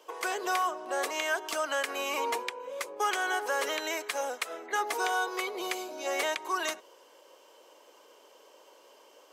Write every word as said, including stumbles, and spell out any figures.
Upendo ndani yake una nini? Mbona nadhalilika? Nafahamini yeye kule